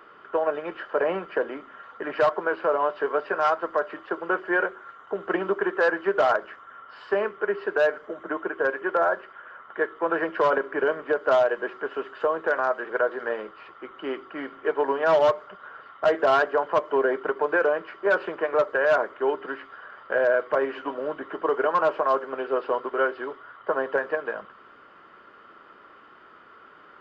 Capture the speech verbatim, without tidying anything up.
estão na linha de frente ali, eles já começarão a ser vacinados a partir de segunda-feira, cumprindo o critério de idade. Sempre se deve cumprir o critério de idade, porque quando a gente olha a pirâmide etária das pessoas que são internadas gravemente e que, que evoluem a óbito, a idade é um fator aí preponderante, e é assim que a Inglaterra, que outros é, países do mundo e que o Programa Nacional de Imunização do Brasil também está entendendo.